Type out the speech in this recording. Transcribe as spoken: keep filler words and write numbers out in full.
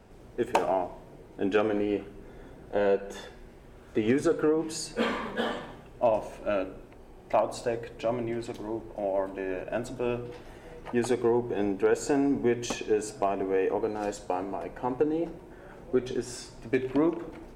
if you are in Germany, at the user groups of uh, CloudStack German user group or the Ansible user group in Dresden, which is, by the way, organized by my company, which is the Bit Group.